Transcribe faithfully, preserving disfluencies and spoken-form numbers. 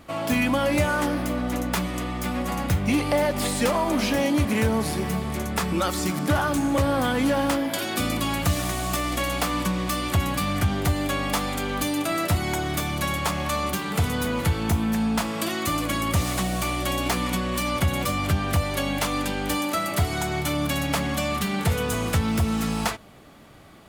Ты моя, и это все уже не грезы, навсегда моя.